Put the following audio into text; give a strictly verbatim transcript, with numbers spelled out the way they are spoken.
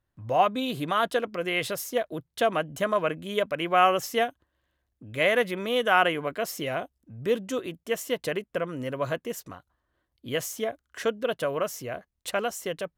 बाबी हिमाचलप्रदेशस्य उच्चमध्यमवर्गीयपरिवारस्य गैरजिम्मेदारयुवकस्य बिर्जु इत्यस्य चरित्रं निर्वहति स्म, यस्य क्षुद्रचौरस्य छलस्य च